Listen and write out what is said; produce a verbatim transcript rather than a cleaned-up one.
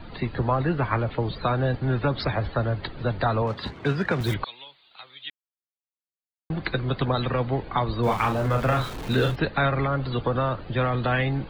እቲ ትማሊ ዝሓለፈ ውሳነ ንዘብፅሐ ሰነድ ዘዳለወት እዚ ከም ዝልከሎ ቅድሚ ትማሊ ረቡዕ ኣብ ዝወዓለ መድረኽ ልእልቲ ኣየርላንድ ዝኾና ጀራልዳይን